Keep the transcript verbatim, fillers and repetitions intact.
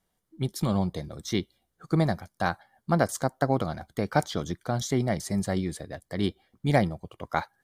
みっつの論点のうち含めなかったまだ使ったことがなくて価値を実感していない潜在ユーザーであったり、未来のこととか